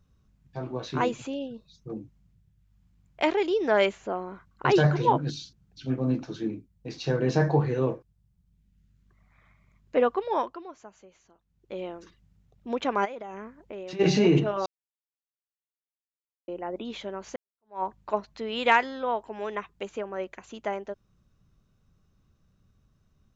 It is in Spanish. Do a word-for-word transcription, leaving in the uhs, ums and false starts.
algo Ay, así. sí. Esto- Es re lindo eso. Ay, Exacto, es, ¿cómo? es- es muy bonito, sí. Es chévere, es acogedor. Pero ¿cómo, cómo se hace eso? Eh, mucha madera, eh, Sí, sí, mucho eh, ladrillo, no sé. Como construir algo como una especie como de casita dentro.